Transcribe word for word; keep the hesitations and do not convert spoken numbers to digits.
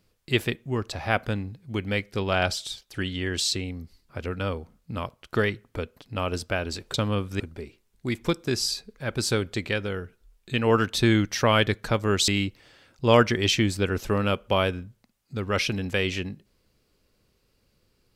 if it were to happen, would make the last three years seem, I don't know, not great, but not as bad as it some of it could be. We've put this episode together in order to try to cover the larger issues that are thrown up by the Russian invasion